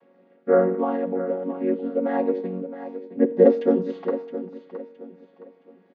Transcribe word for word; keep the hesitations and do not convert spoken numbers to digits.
Very reliable gun, uses a magazine, the magazine, the distance, distance, distance, distance.